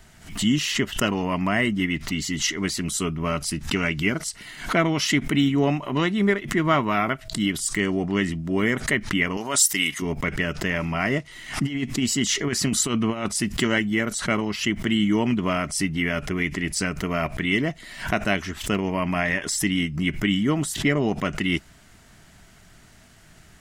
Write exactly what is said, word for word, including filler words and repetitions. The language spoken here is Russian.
тысяча второго мая девять тысяч восемьсот двадцать килогерц. Хороший прием. Владимир Пивоваров, Киевская область, Боярка, первого с третьего по пятое мая девять тысяч восемьсот двадцать килогерц. Хороший прием. двадцать девятого и тридцатого апреля, а также второго мая средний прием с первого по третье.